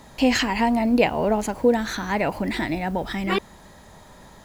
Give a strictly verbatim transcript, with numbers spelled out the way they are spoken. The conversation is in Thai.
โอเคค่ะถ้างั้นเดี๋ยวรอสักครู่นะคะเดี๋ยวค้นหาในระบบให้นะ